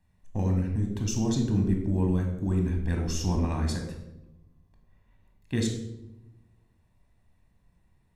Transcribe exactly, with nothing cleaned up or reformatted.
on nyt suositumpi puolue kuin perussuomalaiset. Kes-